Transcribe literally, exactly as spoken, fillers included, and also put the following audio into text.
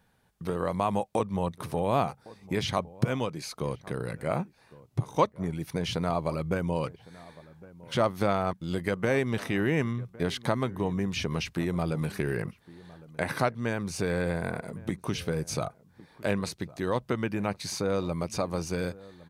ברמה מאוד מאוד גבוהה. יש הרבה מאוד עסקאות כרגע, פחות מלפני שנה, אבל הרבה מאוד. עכשיו, לגבי מחירים, יש כמה גורמים שמשפיעים על המחירים. אחד מהם זה ביקוש והיצע. אין מספיק דירות במדינת ישראל, למצב הזה